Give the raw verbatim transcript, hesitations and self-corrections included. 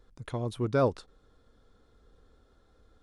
The cards were dealt.